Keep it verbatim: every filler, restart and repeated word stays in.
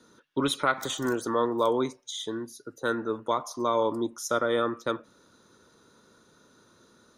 Buddhist practitioners among Laotians attend the Wat Lao Miksarayam temple.